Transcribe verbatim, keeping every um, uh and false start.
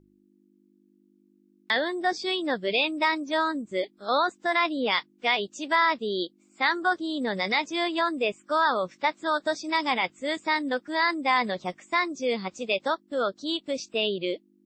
ラウンド首位のブレンダン・ジョーンズ、オーストラリアがいちバーディー、さんボギーのななじゅうよんでスコアをふたつ落としながら通算ろくアンダーのひゃくさんじゅうはちでトップをキープしている。